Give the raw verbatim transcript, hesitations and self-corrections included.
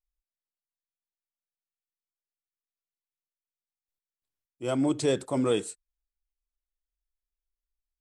You are muted, comrade.